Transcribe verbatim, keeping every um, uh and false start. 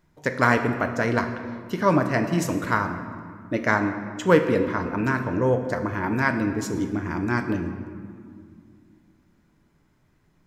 จะกลายเป็นปัจจัยหลักที่เข้ามาแทนที่สงครามในการช่วยเปลี่ยนผ่านอำนาจของโลกจากมหาอำนาจหนึ่งไปสู่อีกมหาอำนาจหนึ่ง